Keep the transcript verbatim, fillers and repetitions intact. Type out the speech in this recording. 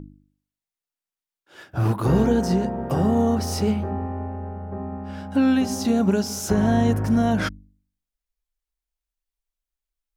В городе осень листья бросает к нашему